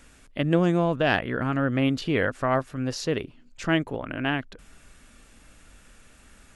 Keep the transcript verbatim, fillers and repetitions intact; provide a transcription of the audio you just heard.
And knowing all that, your honor remained here, far from the city, tranquil and inactive.